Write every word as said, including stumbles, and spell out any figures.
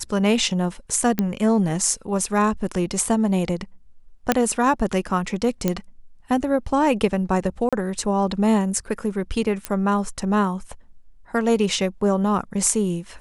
explanation of sudden illness was rapidly disseminated, but as rapidly contradicted, and the reply given by the porter to all demands quickly repeated from mouth to mouth, "Her ladyship will not receive."